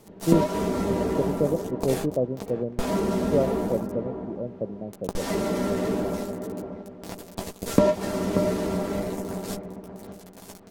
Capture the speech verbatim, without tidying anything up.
thirty-seven April two thousand seven, twelve forty-seven P M forty-nine seconds.